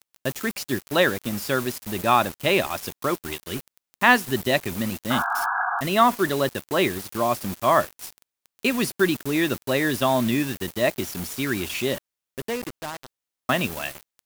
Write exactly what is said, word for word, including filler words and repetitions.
A trickster cleric in service to the god of chaos appropriately has the deck of many things, and he offered to let the players draw some cards. It was pretty clear the players all knew that the deck is some serious shit, but they decided anyway.